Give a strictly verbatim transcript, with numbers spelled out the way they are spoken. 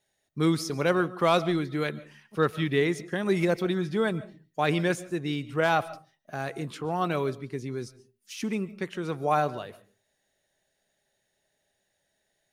moose and whatever Crosby was doing for a few days. Apparently that's what he was doing. Why he missed the draft uh, in Toronto is because he was shooting pictures of wildlife.